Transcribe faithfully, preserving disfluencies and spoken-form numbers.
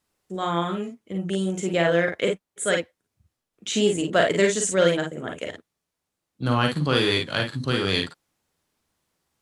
long and being together. It's like cheesy, but there's just really nothing like it. No, I completely I completely agree.